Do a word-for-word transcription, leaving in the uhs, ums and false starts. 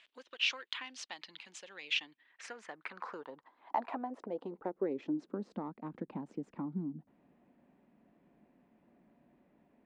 with but short time spent in consideration, so Zeb concluded, and commenced making preparations for a stalk after Cassius Calhoun.